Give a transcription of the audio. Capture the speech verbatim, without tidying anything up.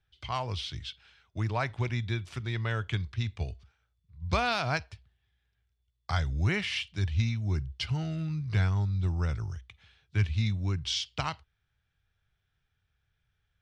policies. We like what he did for the American people. But I wish that he would tone down the rhetoric, that he would stop